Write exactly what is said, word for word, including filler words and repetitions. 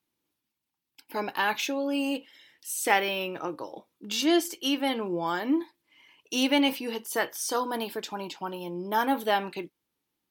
from actually setting a goal. Just even one, even if you had set so many for twenty twenty and none of them could